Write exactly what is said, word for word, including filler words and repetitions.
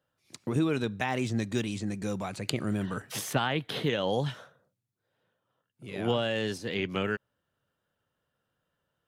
Who are the baddies and the goodies in the GoBots? I can't remember. Psykill yeah. was a motor